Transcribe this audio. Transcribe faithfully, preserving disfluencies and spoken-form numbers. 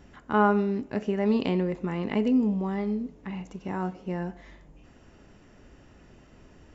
um okay, let me end with mine. I think one I have to get out of here